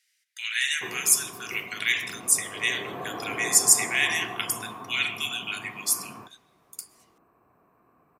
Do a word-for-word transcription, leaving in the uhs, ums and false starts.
Por ella pasa el ferrocarril transiberiano que atraviesa Siberia hasta el puerto de Vladivostok.